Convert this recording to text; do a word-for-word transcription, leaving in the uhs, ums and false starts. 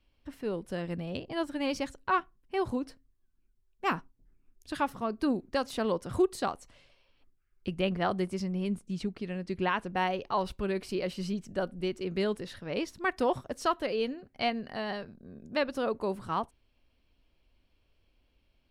gevuld, uh, René. En dat René zegt, ah, heel goed. Ja, ze gaf gewoon toe dat Charlotte goed zat. Ik denk wel, dit is een hint, die zoek je er natuurlijk later bij als productie, als je ziet dat dit in beeld is geweest. Maar toch, het zat erin en uh, we hebben het er ook over gehad.